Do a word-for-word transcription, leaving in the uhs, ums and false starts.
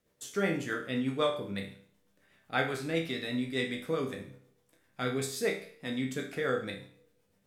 stranger, and you welcomed me. I was naked, and you gave me clothing. I was sick, and you took care of me.